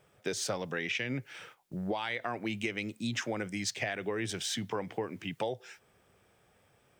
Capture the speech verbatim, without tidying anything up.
this celebration. Why aren't we giving each one of these categories of super important people